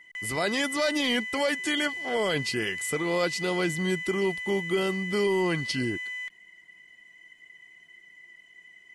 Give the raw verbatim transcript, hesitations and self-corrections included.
Звонит, звонит твой телефончик. Срочно возьми трубку, гондончик.